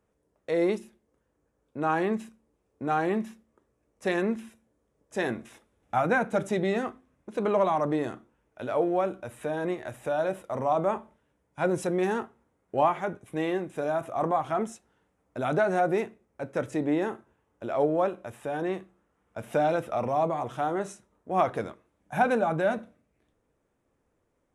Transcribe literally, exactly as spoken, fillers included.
eighth, ninth, ninth, tenth, tenth. أعداد الترتيبية مثل باللغة العربية، الأول، الثاني، الثالث، الرابع، هذا نسميها واحد، اثنين، ثلاث، أربعة، خمس. الأعداد هذه الترتيبية الأول، الثاني، الثالث، الرابع، الخامس، وهكذا. هذه الأعداد